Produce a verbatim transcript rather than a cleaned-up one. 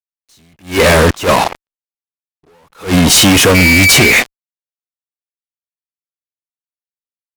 击毙而教，我可以牺牲一切。